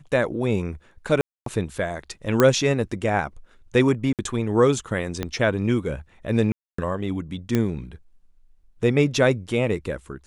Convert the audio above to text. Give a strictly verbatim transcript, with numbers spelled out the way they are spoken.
that wing, cut it off in fact, and rush in at the gap. They would be between Rosecrans and Chattanooga, and the Northern Army would be doomed. They made gigantic efforts.